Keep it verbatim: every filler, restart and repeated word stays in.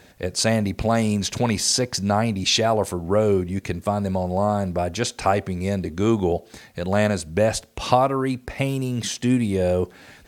at Sandy Plains, twenty-six ninety Shallowford Road. You can find them online by just typing into Google Atlanta's best pottery painting studio.